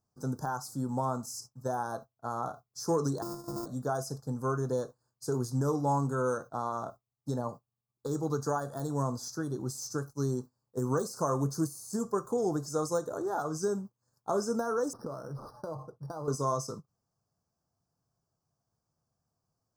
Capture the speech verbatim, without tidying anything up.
within the past few months that uh, shortly after you guys had converted it, so it was no longer, uh, you know, able to drive anywhere on the street. It was strictly a race car, which was super cool because I was like, oh yeah, I was in, I was in that race car. So that was awesome.